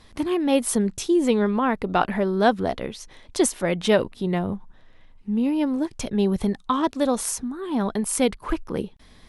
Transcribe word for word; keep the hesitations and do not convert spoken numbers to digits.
Then I made some teasing remark about her love letters, just for a joke, you know. Miriam looked at me with an odd little smile and said quickly,